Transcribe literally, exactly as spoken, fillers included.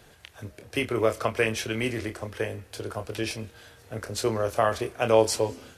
And people who have complaints should immediately complain to the Competition and Consumer Authority, and also